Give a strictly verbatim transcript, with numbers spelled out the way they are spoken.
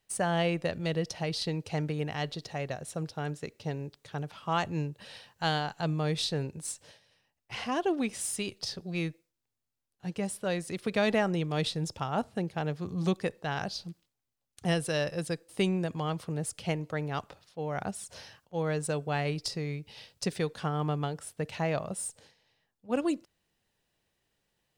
say that meditation can be an agitator. Sometimes it can kind of heighten uh, emotions. How do we sit with, I guess, those, if we go down the emotions path and kind of look at that as a as a thing that mindfulness can bring up for us, or as a way to to feel calm amongst the chaos, what do we